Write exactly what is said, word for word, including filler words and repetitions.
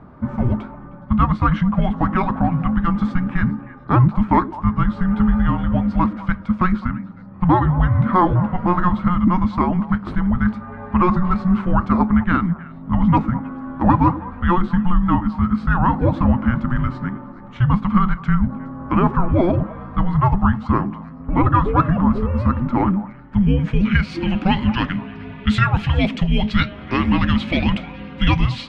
Thought the devastation caused by Galakrond had begun to sink in, and the fact that they seemed to be the only ones left fit to face him. The mowing wind howled, but Malygos heard another sound mixed in with it, but as he listened for it to happen again, there was nothing. However, the Icy Blue noticed that Ysera also appeared to be listening. She must have heard it too, and after a while, there was another brief sound. Malygos recognized it the second time, the mournful hiss of a proto-dragon. Ysera flew off towards it, and Malygos followed. The others,